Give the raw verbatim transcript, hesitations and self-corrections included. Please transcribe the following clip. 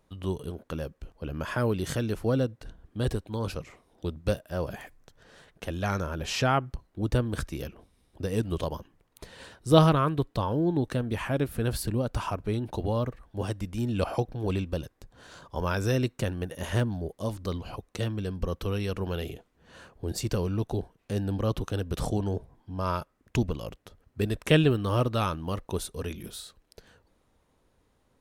ضوء انقلاب، ولما حاول يخلف ولد مات اتناشر واتبقى واحد، كان لعنة على الشعب وتم اغتياله، ده ابنه طبعا. ظهر عنده الطاعون وكان بيحارب في نفس الوقت حربين كبار مهددين لحكمه وللبلد، ومع ذلك كان من أهم وأفضل حكام الإمبراطورية الرومانية. ونسيت أقول لكم إن مراته كانت بتخونه مع طوب الأرض. بنتكلم النهاردة عن ماركوس أوريليوس.